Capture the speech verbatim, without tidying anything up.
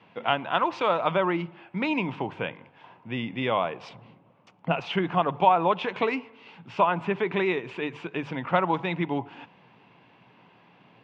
And, and also a, a very meaningful thing, the, the eyes. That's true kind of biologically, scientifically. It's, it's, it's an incredible thing. People